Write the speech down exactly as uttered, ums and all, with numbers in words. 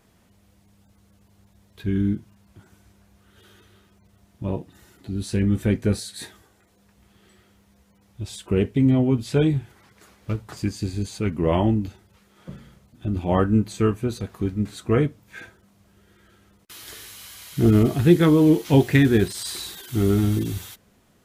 to, well, to the same effect as, as scraping, I would say. But since this is a ground and hardened surface, I couldn't scrape. Uh, I think I will okay this. Uh,